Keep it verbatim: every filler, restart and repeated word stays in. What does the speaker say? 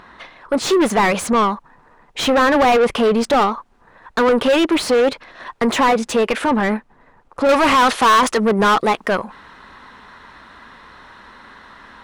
When she was very small, she ran away with Katie's doll, and when Katie pursued and tried to take it from her, Clover held fast and would not let go.